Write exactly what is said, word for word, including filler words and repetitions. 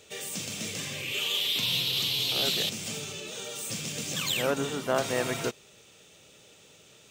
Okay. No, this is dynamic.